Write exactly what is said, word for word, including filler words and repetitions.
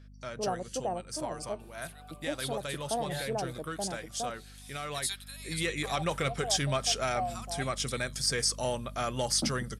Uh, during the tournament, as far as I'm aware. Yeah, they they lost one game during the group stage. So you know, like, yeah, I'm not going to put too much um, too much of an emphasis on uh, loss during the